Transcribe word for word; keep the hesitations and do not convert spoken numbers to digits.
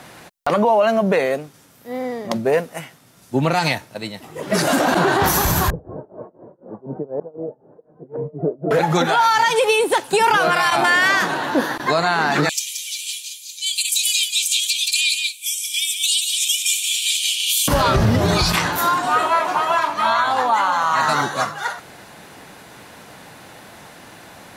Karena gue awalnya ngeband. Hmm. Ngeband, eh. Bumerang ya tadinya? Gue orang jadi insecure lama-lama. Gue nanya. Ternyata bukan.